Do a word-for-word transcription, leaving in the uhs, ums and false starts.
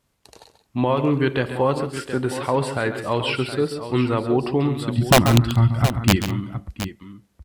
Morgen wird der Vorsitzende des Haushaltsausschusses unser Votum zu diesem Antrag abgeben.